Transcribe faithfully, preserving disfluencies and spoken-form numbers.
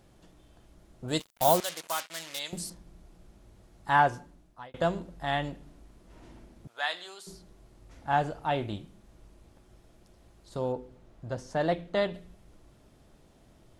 with all the department names as item and values as I D. So the selected